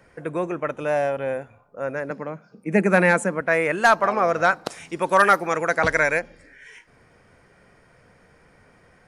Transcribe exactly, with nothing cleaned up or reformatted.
கோகுல் படத்தில் ஒரு என்ன படம் இதுக்கு தானே ஆசைப்பட்டாய், எல்லா படமும் அவர் தான். இப்போ கொரோனா குமார் கூட கலக்கிறாரு.